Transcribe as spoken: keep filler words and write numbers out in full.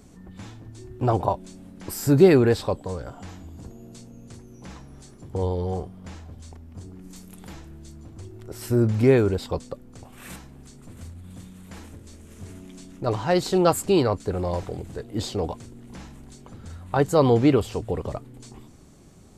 なんかすげえ嬉しかったね。うん、すげえ嬉しかった。なんか配信が好きになってるなと思って、石野が。あいつは伸びるっしょこれから。